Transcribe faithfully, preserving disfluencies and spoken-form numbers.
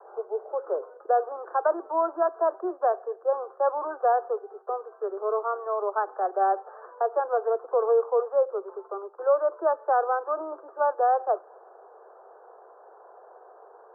خوبه. از این خبری بزرگ ترکیز در ترکیه این شب و روز در تاجیکستان بسیاری ها رو هم ناراحت کرده است. هرچند وزارت کارهای خارجه تاجیکستان اطلاع داد که از شهروندان این کشور در